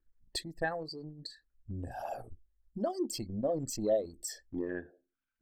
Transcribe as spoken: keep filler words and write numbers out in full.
two thousand? No. nineteen ninety-eight. Yeah.